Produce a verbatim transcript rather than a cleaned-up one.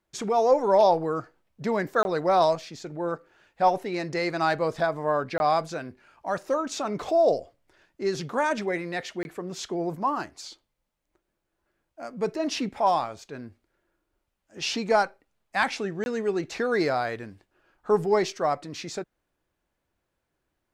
So, well, overall, we're doing fairly well. She said, we're healthy, and Dave and I both have our jobs. And our third son, Cole, is graduating next week from the School of Mines. Uh, but then she paused, and she got actually really, really teary-eyed, and her voice dropped, and she said,